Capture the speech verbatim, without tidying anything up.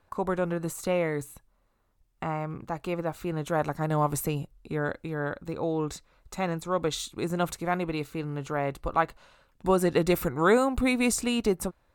cupboard under the stairs. Um, that gave you that feeling of dread. Like, I know obviously your your the old tenant's rubbish is enough to give anybody a feeling of dread, but like, was it a different room previously? Did some